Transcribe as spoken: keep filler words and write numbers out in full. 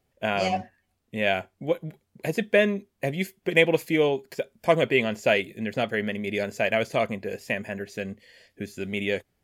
Um, yeah. Yeah. What has it been? Have you been able to feel, cause talking about being on site, and there's not very many media on site. I was talking to Sam Henderson, who's the media